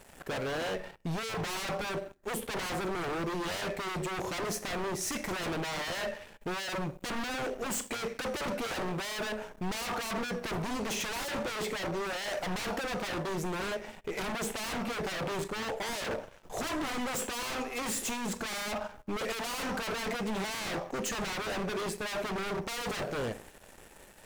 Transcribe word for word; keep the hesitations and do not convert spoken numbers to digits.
कर रहे हैं। ये बात उस तवाज़ुन में हो रही है कि जो खालिस्तानी सिख रहनुमा है पन्नू, उसके कत्ल के अंदर नाकाबिल तरदीद शवाहिद पेश कर दिया है अमेरिकन अथॉरिटीज ने हिंदुस्तान की अथॉरिटीज को, और खुद हिंदुस्तान इस चीज का ऐलान कर रहा है कि जी हाँ कुछ हमारे अंदर इस तरह के लोग पाए जाते हैं।